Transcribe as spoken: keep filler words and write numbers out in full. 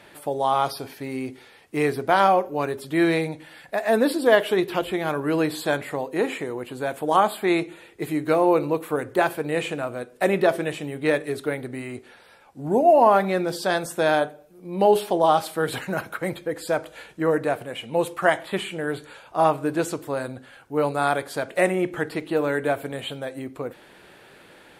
philosophy is about, what it's doing. And this is actually touching on a really central issue, which is that philosophy, if you go and look for a definition of it, any definition you get is going to be wrong in the sense that most philosophers are not going to accept your definition. Most practitioners of the discipline will not accept any particular definition that you put.